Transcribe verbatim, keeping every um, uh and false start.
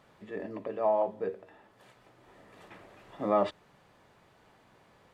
الانقلاب و